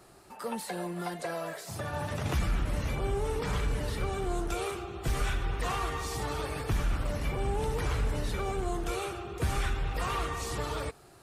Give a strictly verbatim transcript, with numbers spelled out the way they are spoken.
Come to my dark side.